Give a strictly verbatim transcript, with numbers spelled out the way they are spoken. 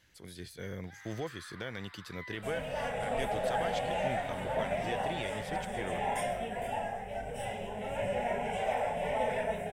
Вот здесь, в офисе, да, на Никитина три бэ, бегают собачки, ну, там буквально две-три, они все чипированы.